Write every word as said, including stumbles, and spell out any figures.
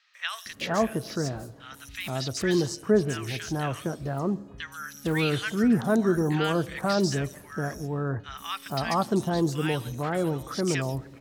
Alcatraz, Alcatraz uh, the famous, uh, the famous prison that's now shut down. There were three hundred or more convicts that were uh, oftentimes the most violent criminals